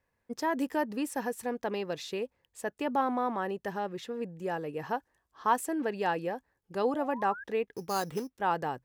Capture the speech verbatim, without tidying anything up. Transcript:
पञ्चाधिक द्विसहस्रं तमे वर्षे सत्यबामा मानितः विश्वविद्यालयः हासन् वर्याय गौरव डॉक्टरेट् उपाधिं प्रादात्।